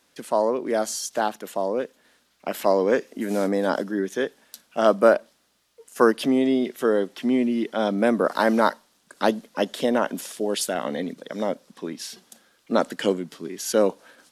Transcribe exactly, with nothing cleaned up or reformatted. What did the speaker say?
to follow it. We ask staff to follow it. I follow it, even though I may not agree with it. Uh, but for a community, for a community uh, member, I'm not, I, I cannot enforce that on anybody. I'm not the police. I'm not the COVID police. So